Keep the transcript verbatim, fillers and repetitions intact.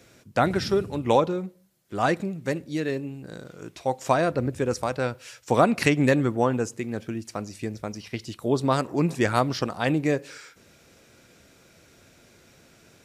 Dankeschön und Leute, liken, wenn ihr den äh, Talk feiert, damit wir das weiter vorankriegen, denn wir wollen das Ding natürlich zwanzig vierundzwanzig richtig groß machen und wir haben schon einige